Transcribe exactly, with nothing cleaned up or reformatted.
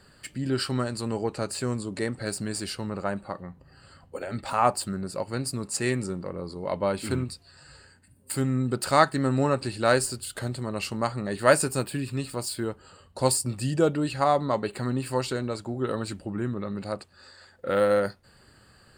Spiele schon mal in so eine Rotation, so Game Pass-mäßig schon mit reinpacken. Oder ein paar zumindest, auch wenn es nur zehn sind oder so. Aber ich mhm. finde, für einen Betrag, den man monatlich leistet, könnte man das schon machen. Ich weiß jetzt natürlich nicht, was für Kosten die dadurch haben, aber ich kann mir nicht vorstellen, dass Google irgendwelche Probleme damit hat, äh,